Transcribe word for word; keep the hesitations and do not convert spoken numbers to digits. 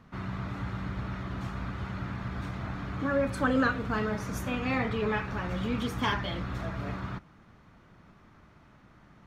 Now we have twenty mountain climbers, so stay there and do your mountain climbers. You just tap in. Okay.